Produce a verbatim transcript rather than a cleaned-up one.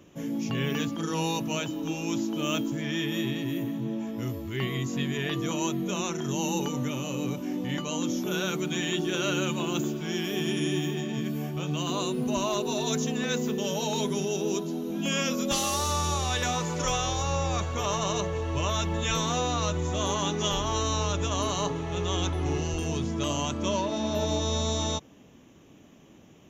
Через пропасть пустоты ввысь ведет дорога, и волшебные мосты нам помочь не смогут. Не зная страха, подняться надо над пустотой.